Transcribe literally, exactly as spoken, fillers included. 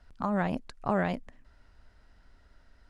All right, all right.